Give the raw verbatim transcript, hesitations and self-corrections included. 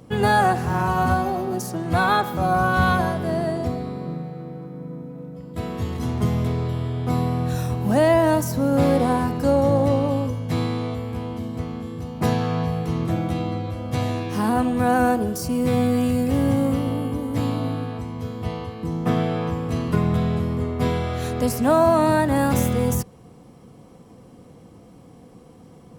In the house of my Father, where else would I go? I'm running to you. There's no one else this